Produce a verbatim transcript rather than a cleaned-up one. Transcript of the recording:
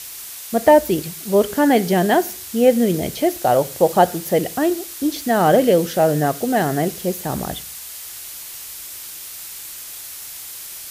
Մտածիր, որքան էլ ջանաս, միևնույն է, չես կարող փոխհատուցել այն, ինչ նա արել է ու շարունակում է անել քեզ համար։